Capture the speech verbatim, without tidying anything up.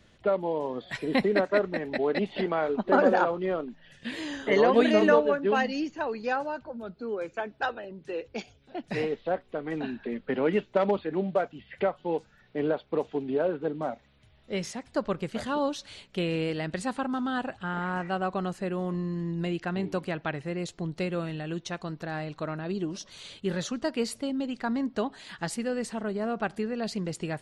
Estamos, Cristina, Carmen, buenísima el tema Hola. de la unión. El hombre lobo en un... París aullaba como tú, exactamente. Exactamente, pero hoy estamos en un batiscafo en las profundidades del mar. Exacto, porque fijaos que la empresa Farmamar ha dado a conocer un medicamento que al parecer es puntero en la lucha contra el coronavirus y resulta que este medicamento ha sido desarrollado a partir de las investigaciones